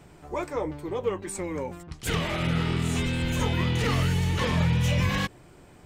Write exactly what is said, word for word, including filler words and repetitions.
Welcome to another episode of